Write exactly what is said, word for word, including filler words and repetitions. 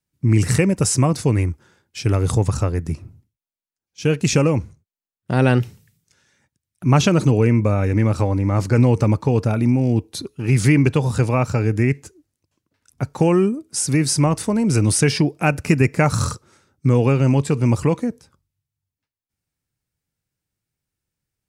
מלחמת הסמארטפונים של הרחוב החרדי. שרקי, שלום. אהלן. מה שאנחנו רואים בימים האחרונים, ההפגנות, המכות, האלימות, ריבים בתוך החברה החרדית, הכל סביב סמארטפונים? זה נושא שהוא עד כדי כך מעורר אמוציות ומחלוקת?